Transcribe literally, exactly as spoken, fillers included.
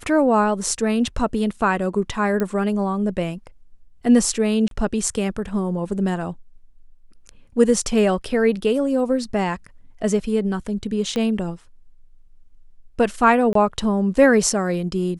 After a while, the strange puppy and Fido grew tired of running along the bank, and the strange puppy scampered home over the meadow, with his tail carried gaily over his back as if he had nothing to be ashamed of. But Fido walked home very sorry indeed,